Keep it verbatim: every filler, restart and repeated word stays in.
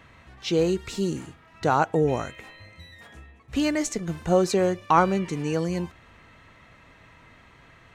j p dot org. Pianist and composer Armand Danelian.